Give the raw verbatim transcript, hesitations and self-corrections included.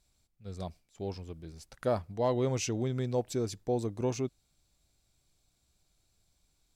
Не знам, сложно за бизнес. Така, благо имаше win-win опция да си ползва грошове.